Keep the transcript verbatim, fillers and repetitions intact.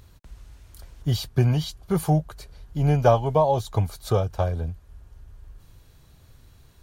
Ich bin nicht befugt, Ihnen darüber Auskunft zu erteilen.